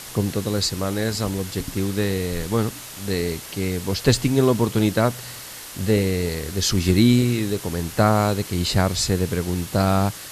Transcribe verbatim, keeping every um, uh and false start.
com totes les setmanes, amb l'objectiu de, bueno, de que vostès tinguin l'oportunitat de, de suggerir, de comentar, de queixar-se, de preguntar,